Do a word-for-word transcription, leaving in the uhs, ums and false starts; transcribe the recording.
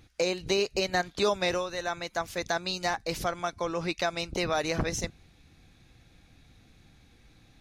El de enantiómero de la metanfetamina es farmacológicamente varias veces